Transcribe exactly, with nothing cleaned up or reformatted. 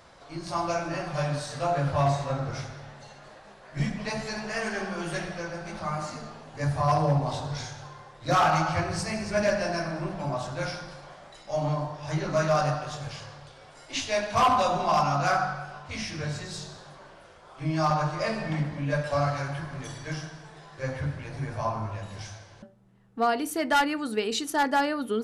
İnsanların en hayırlısı da vefasılarıdır. Büyük milletlerin en önemli özelliklerinden bir tanesi vefalı olmasıdır. Yani kendisine hizmet edenleri unutmamasıdır. Onu hayırla yad etmesidir. İşte tam da bu manada hiç şüphesiz dünyadaki en büyük millet bana göre Türk milletidir ve Türk milleti vefalı millettir. Vali Seddar Yavuz ve eşi Selda Yavuz'un